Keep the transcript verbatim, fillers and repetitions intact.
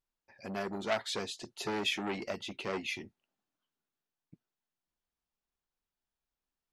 enables access to tertiary education.